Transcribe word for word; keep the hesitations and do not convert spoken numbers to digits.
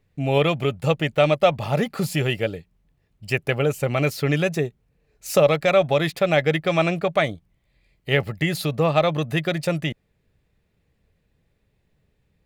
ମୋର ବୃଦ୍ଧ ପିତାମାତା ଭାରି ଖୁସି ହୋଇଗଲେ, ଯେତେବେଳେ ସେମାନେ ଶୁଣିଲେ ଯେ ସରକାର ବରିଷ୍ଠ ନାଗରିକମାନଙ୍କ ପାଇଁ ଏଫ୍.ଡି. ସୁଧ ହାର ବୃଦ୍ଧି କରିଛନ୍ତି।